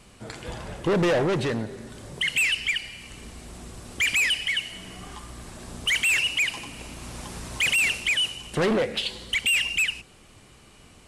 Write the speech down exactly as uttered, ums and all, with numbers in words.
Cái biểu cái chuyện three licks.